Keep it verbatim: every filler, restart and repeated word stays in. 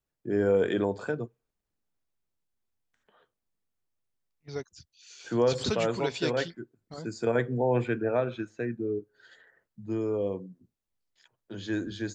et, euh, et l'entraide. Exact. Tu vois, C'est pour c'est ça, par du coup, la exemple, fille c'est à vrai qui. que Ouais. c'est c'est vrai que moi en général, j'essaye de, de euh, j'ai- j'essaye